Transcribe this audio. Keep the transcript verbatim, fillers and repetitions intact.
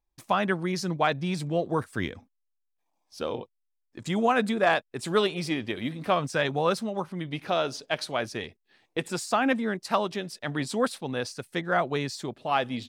find a reason why these won't work for you. So if you want to do that, it's really easy to do. You can come and say, well, this won't work for me because X Y Z. It's a sign of your intelligence and resourcefulness to figure out ways to apply these